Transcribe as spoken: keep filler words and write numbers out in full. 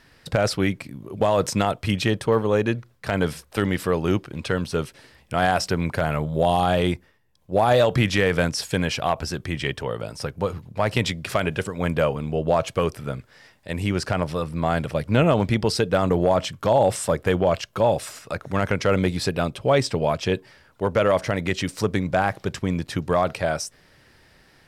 This past week, while it's not P G A Tour related, kind of threw me for a loop in terms of, you know, I asked him kind of why why L P G A events finish opposite P G A Tour events. Like, what? Why can't you find a different window and we'll watch both of them? And he was kind of of the mind of like, no, no, when people sit down to watch golf, like they watch golf. Like, we're not going to try to make you sit down twice to watch it. We're better off trying to get you flipping back between the two broadcasts.